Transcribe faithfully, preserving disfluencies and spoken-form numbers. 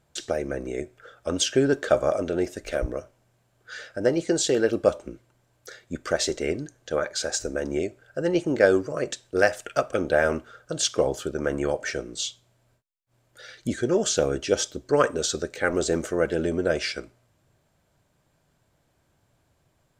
display menu, unscrew the cover underneath the camera, and then you can see a little button. You press it in to access the menu, and then you can go right, left, up and down and scroll through the menu options. You can also adjust the brightness of the camera's infrared illumination.